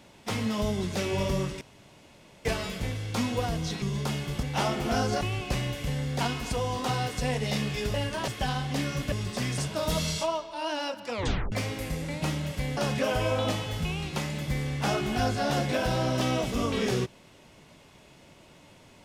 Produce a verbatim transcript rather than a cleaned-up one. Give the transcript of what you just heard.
He knows the world can do what you do. Another, and so I'm telling you, and I stop you to stop. Oh, I've got a girl, another girl who will.